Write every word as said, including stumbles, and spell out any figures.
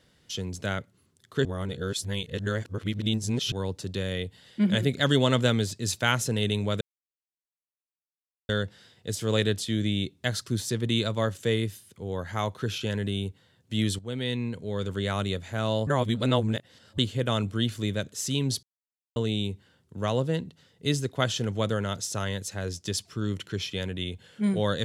that were on earth in the world today. Mm-hmm. And I think every one of them is, is fascinating, whether it's related to the exclusivity of our faith or how Christianity views women or the reality of hell. We hit on briefly that seems really relevant is the question of whether or not science has disproved Christianity mm. or if